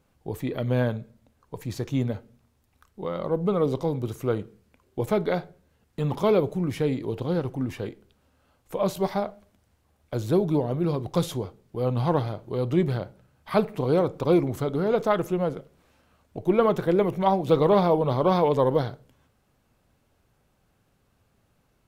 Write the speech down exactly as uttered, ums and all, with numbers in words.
وفي أمان وفي سكينة، وربنا رزقهم بطفلين، وفجأة انقلب كل شيء وتغير كل شيء، فأصبح الزوج يعاملها بقسوة وينهرها ويضربها، حالته تغيرت تغير مفاجئ وهي لا تعرف لماذا، وكلما تكلمت معه زجرها ونهرها وضربها.